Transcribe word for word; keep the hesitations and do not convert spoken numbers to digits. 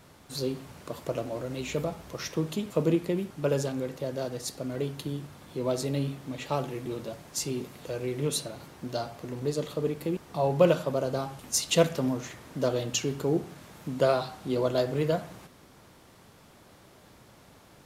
زی په خپل مورنۍ ژبه پښتو کې خبرې کوي. بل ځانګړتیا دا ده چې په نړۍ کې یوازینی مشال ریډیو ده چې له ریډیو سره دا په لومړي ځل خبرې کوي. او بل خبره ده چې چېرته موږ دغه انټرویو کوو دا یوه لایبرري ده